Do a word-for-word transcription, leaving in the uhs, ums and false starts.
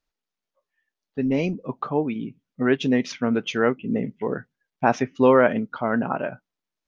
The name Ocoee originates from the Cherokee name for "Passiflora incarnata".